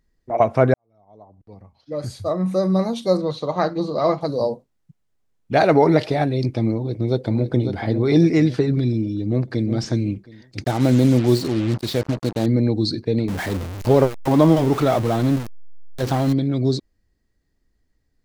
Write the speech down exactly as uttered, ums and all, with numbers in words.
على طريق على على عبارة. بس فاهم فاهم ملهاش لازمة الصراحة. الجزء الأول حلو أوي. لا انا بقول لك يعني انت من وجهة نظرك كان ممكن يبقى حلو. ايه ال- ايه الفيلم اللي ممكن مثلا انت عمل منه جزء وانت شايف ممكن تعمل منه جزء تاني يبقى حلو؟ هو رمضان مبروك لا ابو العالمين اتعمل منه جزء